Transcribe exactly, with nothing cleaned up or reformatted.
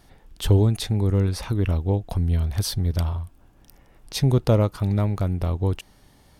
좋은 친구를 사귀라고 권면했습니다. 친구 따라 강남 간다고